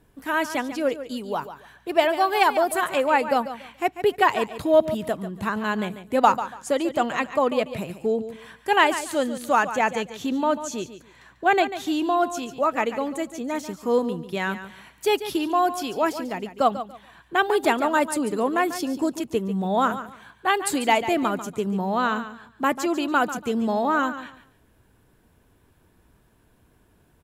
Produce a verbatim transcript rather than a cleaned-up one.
卡香蕉的油啊，你别人讲迄也无差，诶，我会讲，迄比较会脱皮的唔通安尼，对无？所以你当然爱顾你的皮肤。再来顺续食者起毛质，阮的起毛质，我甲你讲，这真正是好物件。这起毛质，我先甲你讲，咱每项拢爱注意，就讲咱身躯这层膜啊，咱喙内底嘛有一层膜啊，目睭里嘛有一层膜啊。